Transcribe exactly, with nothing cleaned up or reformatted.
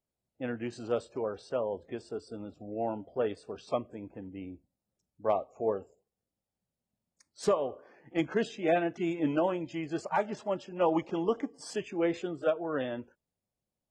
introduces us to ourselves, gets us in this warm place where something can be brought forth. So, in Christianity, in knowing Jesus, I just want you to know we can look at the situations that we're in